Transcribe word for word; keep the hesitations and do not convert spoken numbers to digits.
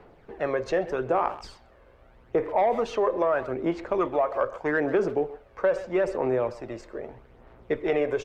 and magenta dots. If all the short lines on each color block are clear and visible, press yes on the L C D screen. If any of the